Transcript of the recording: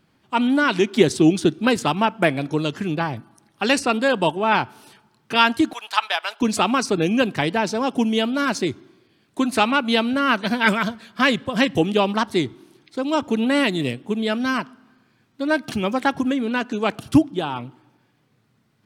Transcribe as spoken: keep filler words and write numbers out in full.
อำนาจหรือเกียรติสูงสุดไม่สามารถแบ่งกันคนละครึ่งได้อเล็กซานเดอร์บอกว่าการที่คุณทำแบบนั้นคุณสามารถเสนอเงื่อนไขได้แสดงว่าคุณมีอำนาจสิคุณสามารถมีอำนาจให้ให้ผมยอมรับสิแสดงว่าคุณแน่อยู่เนี่ยคุณมีอำนาจดังนั้นหมายว่าถ้าคุณไม่มีอำนาจคือว่าทุกอย่าง